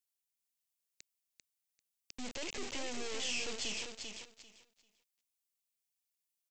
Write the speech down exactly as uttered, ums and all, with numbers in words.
Не только ты умеешь шутить.